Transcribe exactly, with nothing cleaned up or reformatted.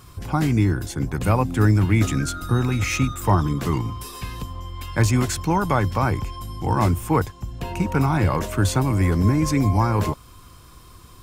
pioneers and developed during the region's early sheep farming boom. As you explore by bike or on foot, keep an eye out for some of the amazing wildlife.